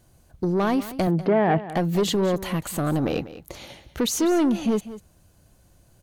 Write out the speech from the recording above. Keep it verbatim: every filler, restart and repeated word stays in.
Life and Death, A Visual Taxonomy. Pursuing his